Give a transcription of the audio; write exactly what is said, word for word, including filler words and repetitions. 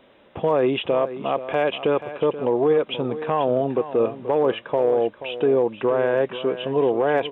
placed. I, I patched up a couple of rips in the cone, but the voice coil still drags, so it's a little raspy